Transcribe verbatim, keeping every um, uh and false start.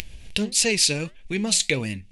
Don't say so. We must go in.